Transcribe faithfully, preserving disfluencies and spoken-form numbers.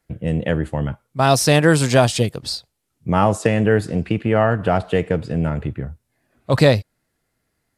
in every format. Miles Sanders or Josh Jacobs? Miles Sanders in P P R, Josh Jacobs in non-P P R. Okay.